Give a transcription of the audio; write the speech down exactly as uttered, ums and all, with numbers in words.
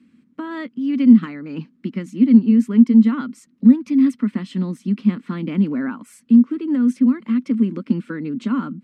But you didn't hire me because you didn't use LinkedIn Jobs. LinkedIn has professionals you can't find anywhere else, including those who aren't actively looking for a new job,